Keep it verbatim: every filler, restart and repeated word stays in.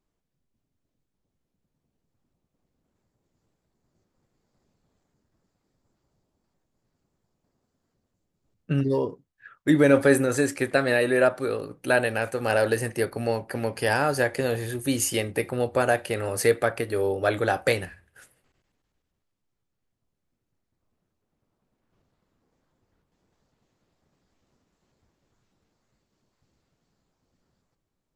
No. Uy, bueno, pues no sé, es que también ahí lo hubiera podido la nena tomar doble sentido como, como que, ah, o sea que no soy suficiente como para que no sepa que yo valgo la pena.